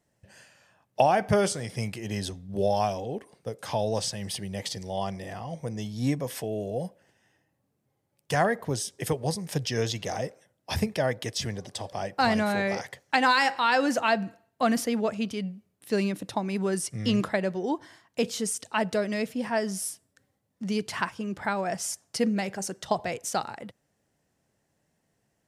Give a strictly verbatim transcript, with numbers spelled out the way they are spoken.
I personally think it is wild that Kohler seems to be next in line now when the year before Garrick was, if it wasn't for Jersey Gate, I think Garrick gets you into the top eight playing I know. fullback. And I, I was, I honestly, what he did filling in for Tommy was mm. incredible. It's just, I don't know if he has the attacking prowess to make us a top eight side.